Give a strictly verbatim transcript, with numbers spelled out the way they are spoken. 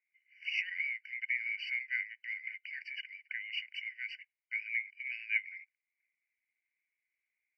Så kombineres samvær med børn med praktiske opgaver som tøjvask, badning og madlavning.